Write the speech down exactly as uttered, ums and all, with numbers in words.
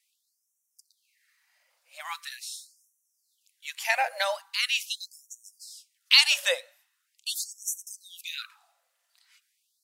He wrote this: you cannot know anything, anything,